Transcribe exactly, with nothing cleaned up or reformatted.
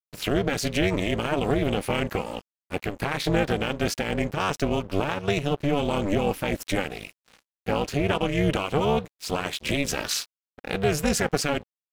Through messaging, email, or even a phone call, a compassionate and understanding pastor will gladly help you along your faith journey. L T W dot org slash Jesus. And as this episode